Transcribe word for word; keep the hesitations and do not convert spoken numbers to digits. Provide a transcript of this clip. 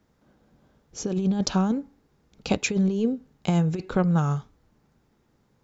Selena Tan Catherine Lim and Vikram Nair